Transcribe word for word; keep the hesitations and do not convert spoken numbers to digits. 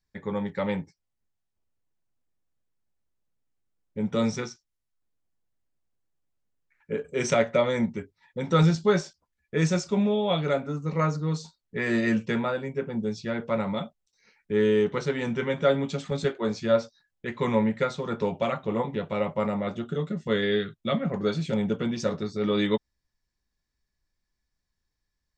económicamente. Entonces, eh, exactamente. Entonces, pues, esa es como a grandes rasgos eh, el tema de la independencia de Panamá. Eh, pues evidentemente hay muchas consecuencias económicas, sobre todo para Colombia. Para Panamá yo creo que fue la mejor decisión independizarte, te lo digo.